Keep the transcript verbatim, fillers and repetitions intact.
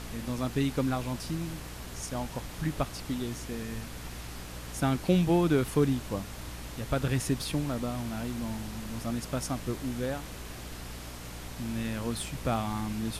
Et dans un pays comme l'Argentine, c'est encore plus particulier. C'est, c'est un combo de folie, quoi. Il n'y a pas de réception là-bas. On arrive dans, dans un espace un peu ouvert. On est reçu par un monsieur